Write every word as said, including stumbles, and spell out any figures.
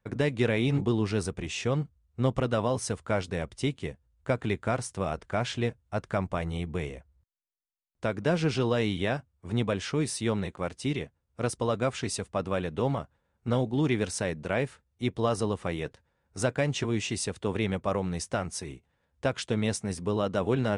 когда героин был уже запрещен, но продавался в каждой аптеке, как лекарство от кашля от компании Бэя. Тогда же жила и я, в небольшой съемной квартире, располагавшейся в подвале дома, на углу Риверсайд-драйв и Плаза Лафайет, заканчивающейся в то время паромной станцией, так что местность была довольно